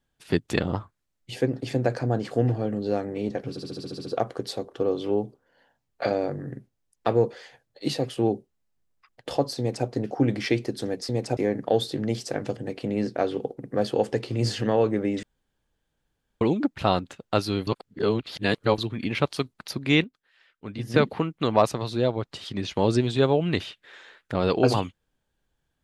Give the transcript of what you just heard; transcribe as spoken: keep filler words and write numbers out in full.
fit, ja. Ich finde, ich find, da kann man nicht rumheulen und sagen, nee, das ist, das ist, das ist abgezockt oder so. Ähm, aber ich sag so, trotzdem, jetzt habt ihr eine coole Geschichte zum Erzählen. Jetzt habt ihr aus dem Nichts einfach in der Chines, also, weißt du, auf der chinesischen Mauer gewesen. Voll ungeplant. Also wir wollten irgendwie ja, wir versuchen, in die Innenstadt zu, zu gehen und die zu Mhm. erkunden und war es einfach so, ja, wollte ich chinesische Mauer sehen, wir so, ja, warum nicht? Da war da oben Also, haben